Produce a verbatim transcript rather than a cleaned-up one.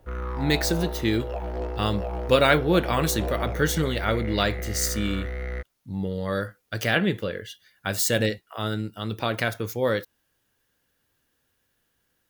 mix of the two. Um, but I would honestly, personally, I would like to see more academy players. I've said it on, on the podcast before.